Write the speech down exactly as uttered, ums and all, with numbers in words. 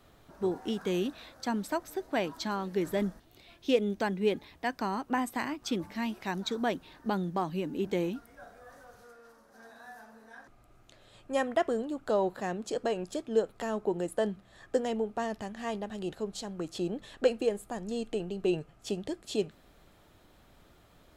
Bộ Y tế chăm sóc sức khỏe cho người dân. Hiện toàn huyện đã có ba xã triển khai khám chữa bệnh bằng bảo hiểm y tế. Nhằm đáp ứng nhu cầu khám chữa bệnh chất lượng cao của người dân, từ ngày ba tháng hai năm hai nghìn không trăm mười chín, Bệnh viện Sản Nhi tỉnh Ninh Bình chính thức triển